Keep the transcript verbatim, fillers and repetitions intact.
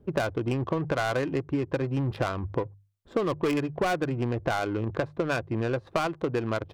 capitato di incontrare le pietre d'inciampo. Sono quei riquadri di metallo incastonati nell'asfalto del marciapiede